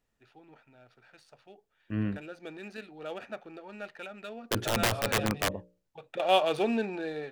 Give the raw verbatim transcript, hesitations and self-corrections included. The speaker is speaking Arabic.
تليفون واحنا في الحصه فوق، امم فكان لازم ننزل، ولو احنا كنا قلنا الكلام دوت كانش حد انا آه، هياخد باله يعني طبعا. كنت اه اظن ان